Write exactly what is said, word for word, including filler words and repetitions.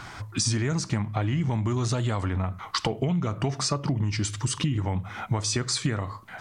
С Зеленским Алиевым было заявлено, что он готов к сотрудничеству с Киевом во всех сферах.